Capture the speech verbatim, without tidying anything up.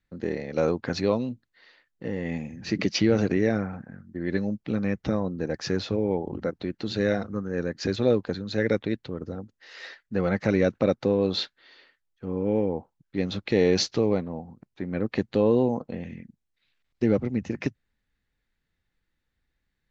de la educación. Eh, sí que chiva sería vivir en un planeta donde el acceso gratuito sea, donde el acceso a la educación sea gratuito, ¿verdad? De buena calidad para todos. Yo pienso que esto, bueno, primero que todo, eh, te va a permitir que